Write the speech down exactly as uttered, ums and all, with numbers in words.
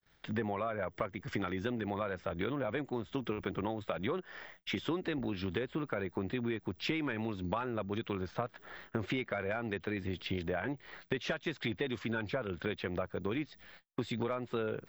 demolarea, practic finalizăm demolarea stadionului, avem constructori pentru nou stadion și suntem județul care contribuie cu cei mai mulți bani la bugetul de stat în fiecare an de treizeci și cinci de ani. Deci și acest criteriu financiar îl trecem, dacă doriți. Cu siguranță